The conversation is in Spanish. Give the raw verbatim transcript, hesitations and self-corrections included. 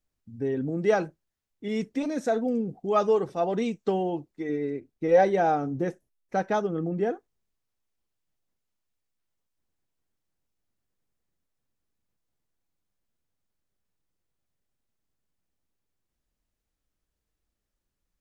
del Mundial. ¿Y tienes algún jugador favorito que, que haya destacado en el Mundial?